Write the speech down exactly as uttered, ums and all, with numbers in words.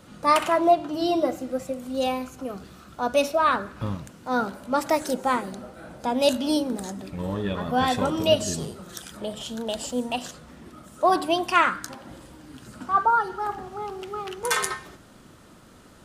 Tá, tá neblina se você vier assim, ó. Ó, pessoal. Ah. Ó, mostra aqui, pai. Tá neblinado. Olha lá, agora pessoal, vamos mexer. Mexer, mexer, mexer. Udi, vem cá. Tá bom, vamos, vamos, vamos.